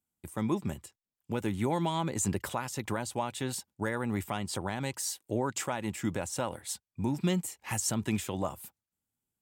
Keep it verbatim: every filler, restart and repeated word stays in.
from movement. Whether your mom is into classic dress watches, rare and refined ceramics, or tried and true bestsellers, Movement has something she'll love.